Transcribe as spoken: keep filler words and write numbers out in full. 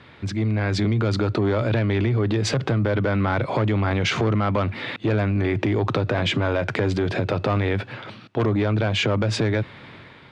Gimnázium igazgatója reméli, hogy szeptemberben már hagyományos formában jelenléti oktatás mellett kezdődhet a tanév. Porogi Andrással beszélget.